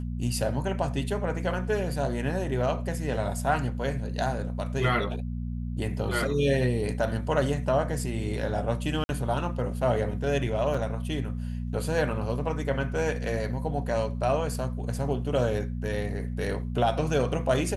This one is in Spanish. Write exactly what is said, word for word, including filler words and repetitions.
Y sabemos que el pasticho prácticamente, o sea, viene derivado que sí de la lasaña, pues, allá, de la parte de Claro, Italia. Y entonces claro. eh, también por allí estaba que sí el arroz chino venezolano, pero o sea, obviamente derivado del arroz chino. Entonces, bueno, nosotros prácticamente eh, hemos como que adoptado esa, cu- esa cultura de, de de platos de otros países